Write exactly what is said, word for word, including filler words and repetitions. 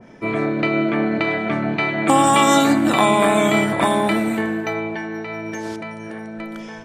On our own.